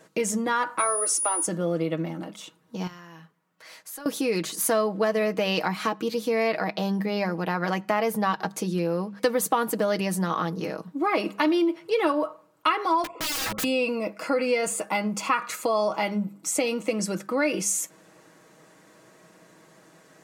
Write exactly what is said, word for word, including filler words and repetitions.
is not our responsibility to manage. Yeah. So huge. So whether they are happy to hear it or angry or whatever, like that is not up to you. The responsibility is not on you. Right. I mean, you know, I'm all being courteous and tactful and saying things with grace.